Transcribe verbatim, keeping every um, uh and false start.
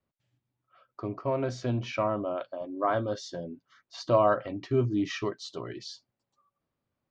Konkona Sen Sharma and Raima Sen star in two of these short stories.